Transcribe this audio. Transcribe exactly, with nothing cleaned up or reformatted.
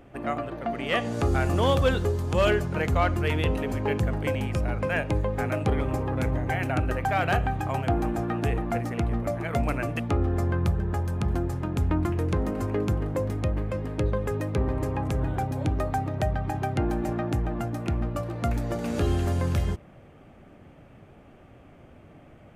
வந்திருக்கக்கூடிய Nobel world record private limited கம்பெனியை சார்ந்த நண்பர்கள் கூட இருக்காங்க. அண்ட் அந்த ரெக்கார்டை அவங்க வந்து பரிசீலிக்க போறாங்க. ரொம்ப நன்றி.